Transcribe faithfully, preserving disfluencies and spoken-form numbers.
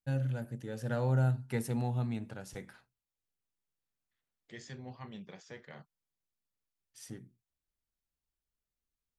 La que te iba a hacer ahora, que se moja mientras seca. ¿Qué se moja mientras seca? Sí.